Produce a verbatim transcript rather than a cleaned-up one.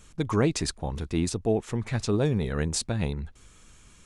The greatest quantities are bought from Catalonia in Spain.